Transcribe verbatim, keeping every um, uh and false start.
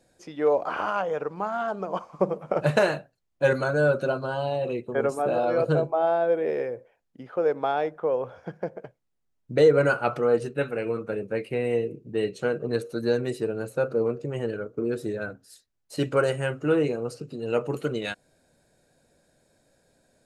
Y yo, ah, hermano, Hermano de otra madre, ¿cómo hermano de otra está? madre, hijo de Michael. Ve, bueno, aprovecho y te pregunto, ahorita que de hecho en estos días me hicieron esta pregunta y me generó curiosidad. Si, por ejemplo, digamos que tienes la oportunidad